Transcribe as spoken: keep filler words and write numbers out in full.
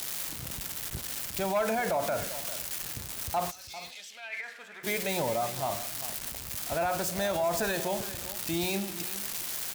कि वर्ड है डॉटर। अब इसमें आई गेस कुछ रिपीट नहीं हो रहा। हाँ, अगर आप इसमें गौर से देखो, तीन